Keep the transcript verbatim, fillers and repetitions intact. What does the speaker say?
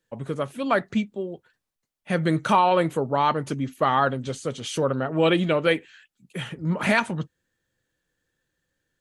because I feel like people have been calling for Robin to be fired in just such a short amount. Well, you know, they half of